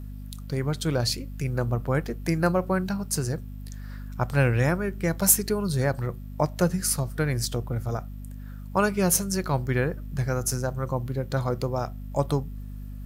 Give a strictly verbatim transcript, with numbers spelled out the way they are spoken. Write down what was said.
তো এবার চলে আসি তিন নাম্বার পয়েন্টে। তিন নাম্বার পয়েন্টটা হচ্ছে যে আপনার র্যামের ক্যাপাসিটি অনুযায়ী আপনার অত্যাধিক সফটওয়্যার ইনস্টল করে ফেলা। অনেকে আছেন যে কম্পিউটারে দেখা যাচ্ছে যে আপনার কম্পিউটারটা হয়তো বা অত